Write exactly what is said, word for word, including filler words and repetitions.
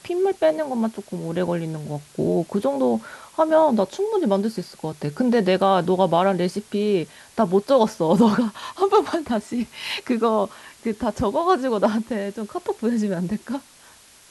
핏물 빼는 것만 조금 오래 걸리는 것 같고, 그 정도 하면 나 충분히 만들 수 있을 것 같아. 근데 내가, 너가 말한 레시피 다 못 적었어. 너가 한 번만 다시 그거, 그 다 적어가지고 나한테 좀 카톡 보내주면 안 될까?